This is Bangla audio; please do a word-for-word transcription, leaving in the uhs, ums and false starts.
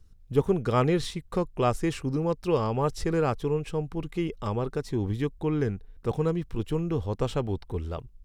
যখন গানের শিক্ষক ক্লাসে শুধুমাত্র আমার ছেলের আচরণ সম্পর্কেই আমার কাছে অভিযোগ করলেন, তখন আমি প্রচণ্ড হতাশা বোধ করলাম।